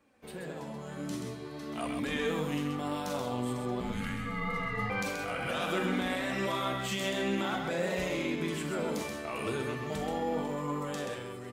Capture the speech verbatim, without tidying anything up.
A million miles away, another man watching my babies grow, a little more.